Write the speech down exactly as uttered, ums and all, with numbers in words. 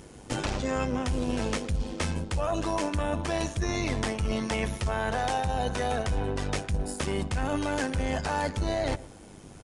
Jamani, wangu mapenzi ni faraja, sitamani aje.